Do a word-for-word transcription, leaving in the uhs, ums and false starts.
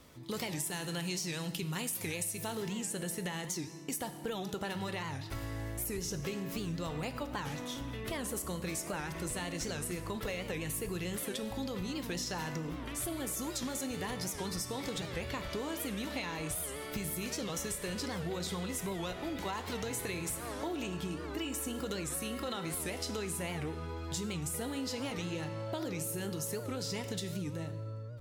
Localizado na região que mais cresce e valoriza da cidade, está pronto para morar. Seja bem-vindo ao Ecopark. Casas com três quartos, área de lazer completa e a segurança de um condomínio fechado. São as últimas unidades com desconto de até quatorze mil reais. Visite nosso estande na rua João Lisboa, um quatro dois três ou ligue três cinco dois cinco, nove sete dois zero. Dimensão Engenharia, valorizando o seu projeto de vida.